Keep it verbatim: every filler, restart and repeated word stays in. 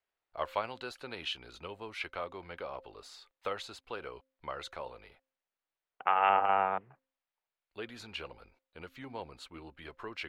Our final destination is Novo Chicago Megapolis, Tharsis Plato, Mars Colony. Ah. Uh... Ladies and gentlemen, in a few moments we will be approaching